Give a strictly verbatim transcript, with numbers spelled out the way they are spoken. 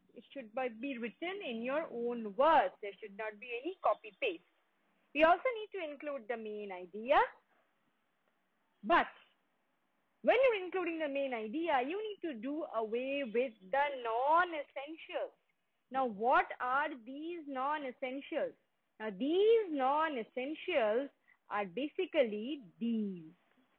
It should be written in your own words. There should not be any copy paste. We also need to include the main idea. But when you're including the main idea, you need to do away with the non-essentials. Now, what are these non-essentials? Now, these non-essentials are basically these.